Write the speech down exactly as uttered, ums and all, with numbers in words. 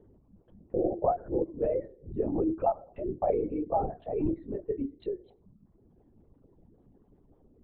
over to West German Club and Paya Lebar Chinese Methodist Church.